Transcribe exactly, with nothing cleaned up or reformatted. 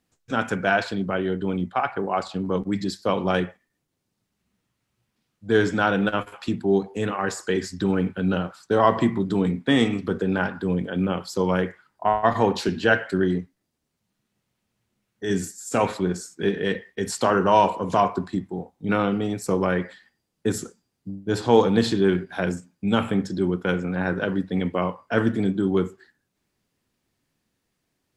not to bash anybody or do any pocket watching, but we just felt like there's not enough people in our space doing enough. There are people doing things, but they're not doing enough. So like our whole trajectory is selfless. It, it, it started off about the people, you know what I mean? So like it's, this whole initiative has nothing to do with us, and it has everything about, everything to do with